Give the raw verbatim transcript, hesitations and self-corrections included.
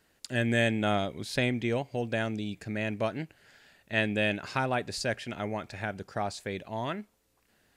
And then uh, same deal, hold down the command button and then highlight the section I want to have the crossfade on.